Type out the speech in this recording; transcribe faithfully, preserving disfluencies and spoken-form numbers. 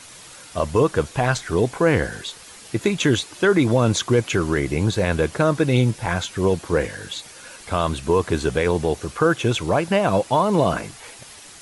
A book of pastoral prayers. It features thirty-one scripture readings and accompanying pastoral prayers. Tom's book is available for purchase right now online